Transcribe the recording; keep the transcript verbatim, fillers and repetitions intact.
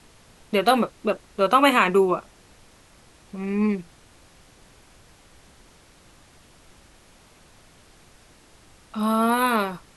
เดี๋ยวต้องแบบแบบเดี๋ยวต้องไปหาดูอ่ะอืมอ่า